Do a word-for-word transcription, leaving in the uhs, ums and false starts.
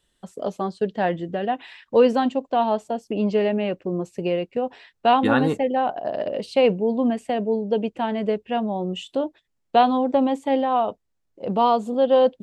asansörü tercih ederler. O yüzden çok daha hassas bir inceleme yapılması gerekiyor. Ben bu Yani mesela e, şey Bolu mesela Bolu'da bir tane deprem olmuştu. Ben orada mesela e, bazıları